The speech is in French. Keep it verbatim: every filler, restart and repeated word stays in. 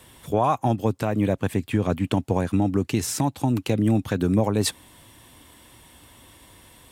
trois. En Bretagne, la préfecture a dû temporairement bloquer cent trente camions près de Morlaix.